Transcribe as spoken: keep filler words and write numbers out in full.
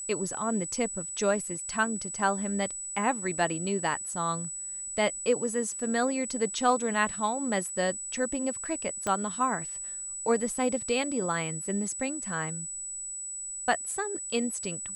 It was on the tip of Joyce's tongue to tell him that everybody knew that song, that it was as familiar to the children at home as the chirping of crickets on the hearth or the sight of dandelions in the springtime. But some instinct